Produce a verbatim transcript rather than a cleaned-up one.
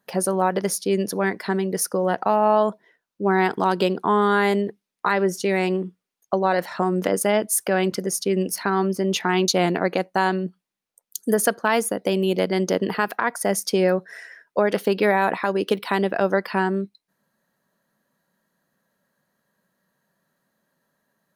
'cause a lot of the students weren't coming to school at all, weren't logging on. I was doing a lot of home visits, going to the students' homes and trying to or get them the supplies that they needed and didn't have access to, or to figure out how we could kind of overcome